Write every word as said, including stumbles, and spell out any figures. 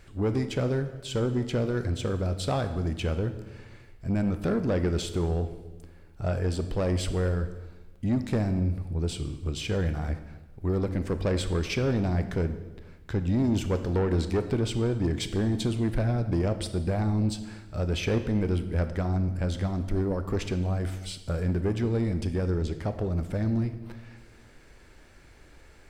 with each other, serve each other, and serve outside with each other. And then the third leg of the stool uh, is a place where you can, well, this was, was Sherry and I, we were looking for a place where Sherry and I could could use what the Lord has gifted us with, the experiences we've had, the ups, the downs, uh, the shaping that has have gone has gone through our Christian life uh, individually and together as a couple and a family.